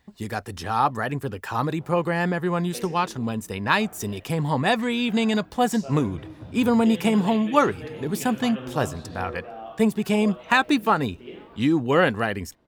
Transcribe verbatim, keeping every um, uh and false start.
You got the job writing for the comedy program everyone used to watch on Wednesday nights, and you came home every evening in a pleasant mood. Even when you came home worried, there was something pleasant about it. Things became happy funny. You weren't writing